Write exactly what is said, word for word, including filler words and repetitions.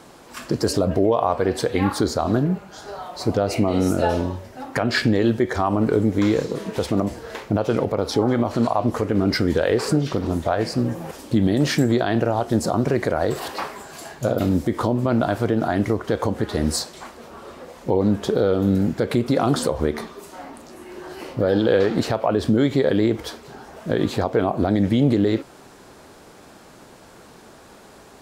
Das Labor arbeitet so eng zusammen, sodass man äh, ganz schnell bekam man irgendwie, dass man, man hat eine Operation gemacht, am Abend konnte man schon wieder essen, konnte man beißen. Die Menschen, wie ein Rad ins andere greift, äh, bekommt man einfach den Eindruck der Kompetenz. Und ähm, da geht die Angst auch weg. Weil äh, ich habe alles Mögliche erlebt. Ich habe ja lange in Wien gelebt.